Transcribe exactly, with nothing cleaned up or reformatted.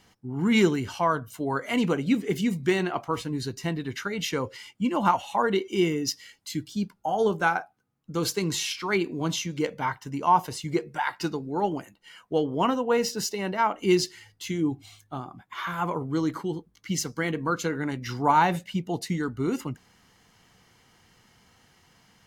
really hard for anybody. You've, if you've been a person who's attended a trade show, you know how hard it is to keep all of that, those things straight once you get back to the office, you get back to the whirlwind. Well, one of the ways to stand out is to um, have a really cool piece of branded merch that are going to drive people to your booth. When